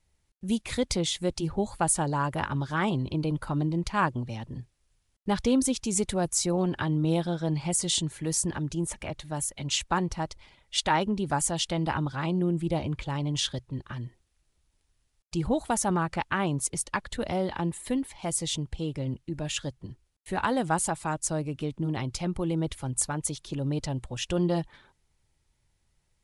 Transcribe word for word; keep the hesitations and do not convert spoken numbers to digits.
Wie kritisch wird die Hochwasserlage am Rhein in den kommenden Tagen werden? Nachdem sich die Situation an mehreren hessischen Flüssen am Dienstag etwas entspannt hat, steigen die Wasserstände am Rhein nun wieder in kleinen Schritten an. Die Hochwassermarke eins ist aktuell an fünf hessischen Pegeln überschritten. Für alle Wasserfahrzeuge gilt nun ein Tempolimit von zwanzig Kilometern pro Stunde